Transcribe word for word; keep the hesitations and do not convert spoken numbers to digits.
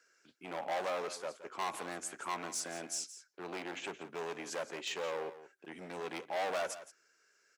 you know, all that other stuff, the confidence, the common sense, their leadership abilities that they show, their humility, all that